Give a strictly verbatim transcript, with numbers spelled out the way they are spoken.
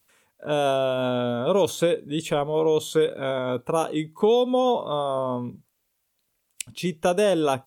uh, rosse, diciamo rosse, uh, tra il Como, uh, Cittadella